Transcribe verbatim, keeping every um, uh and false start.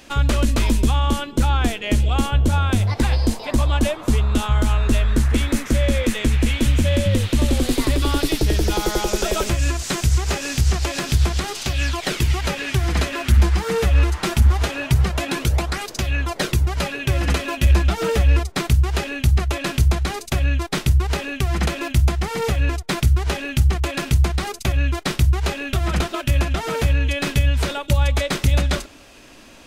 And done them one tie, them one tie. Get some of them finna and them things say, them things say. Them on the general level.